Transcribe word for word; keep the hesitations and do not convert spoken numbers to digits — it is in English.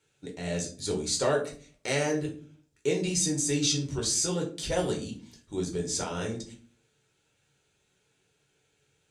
as Zoe Stark, and indie sensation Priscilla Kelly, who has been signed